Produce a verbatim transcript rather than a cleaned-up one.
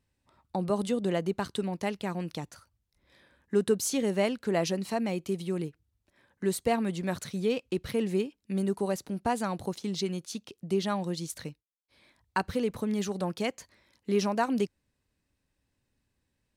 en bordure de la départementale quarante-quatre. L'autopsie révèle que la jeune femme a été violée. Le sperme du meurtrier est prélevé, mais ne correspond pas à un profil génétique déjà enregistré. Après les premiers jours d'enquête, les gendarmes découvrent